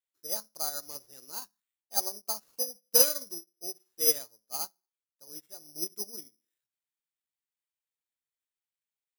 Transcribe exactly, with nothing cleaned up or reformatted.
ferro para armazenar, ela não está soltando o ferro, tá? Então isso é muito ruim.